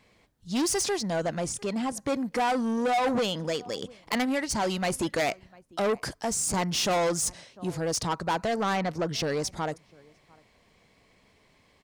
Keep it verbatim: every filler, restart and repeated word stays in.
You sisters know that my skin has been glowing lately, and I'm here to tell you my secret. Oak Essentials. You've heard us talk about their line of luxurious products.